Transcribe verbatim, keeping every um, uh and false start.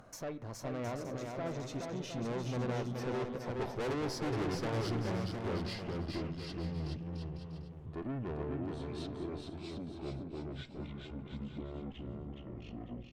Said Hasanajan říká, že čistější nol znamená více ryb a pochvaluje se, že vytváří náš další čtení. Tady náhodou získá s poslouchem a čtyři